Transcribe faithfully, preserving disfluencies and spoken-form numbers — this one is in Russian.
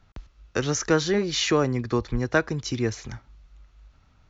расскажи еще анекдот, мне так интересно.